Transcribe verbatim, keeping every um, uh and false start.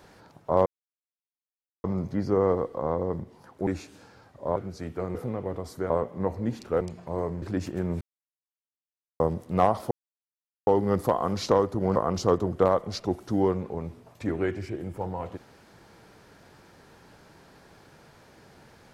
Ähm, diese äh, und ich äh, Sie dann, aber das wäre noch nicht drin, äh, wirklich in äh, nachfolgenden Veranstaltungen, Veranstaltungen, Datenstrukturen und theoretische Informatik.